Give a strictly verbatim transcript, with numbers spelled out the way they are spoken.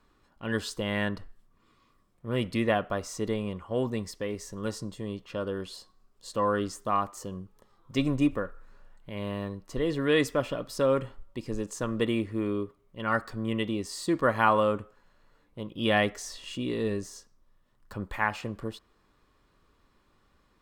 understand, and really do that by sitting and holding space and listening to each other's stories, thoughts, and digging deeper. And today's a really special episode because it's somebody who in our community is super hallowed. And yikes, she is a compassion person.